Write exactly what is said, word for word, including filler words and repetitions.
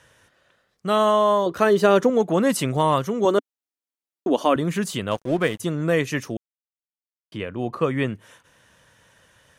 那看一下中国国内情况啊，中国呢五号零时起呢，湖北境内是处铁路客运